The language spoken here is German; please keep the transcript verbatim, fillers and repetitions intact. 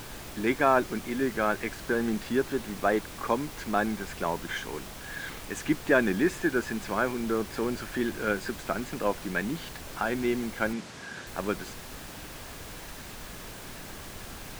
legal und illegal experimentiert wird. Wie weit kommt man, das glaube ich schon. Es gibt ja eine Liste, da sind zweihundert so und so viele äh, Substanzen drauf, die man nicht einnehmen kann, aber das